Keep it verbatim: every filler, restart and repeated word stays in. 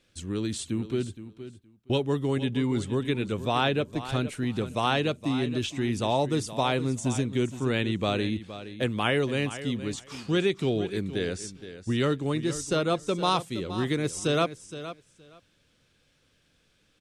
is really stupid. What we're going to do is we're going to divide up the country, divide up the industries. All this violence isn't good for anybody. And Meyer Lansky was critical in this. We are going to set up the mafia. We're going to set up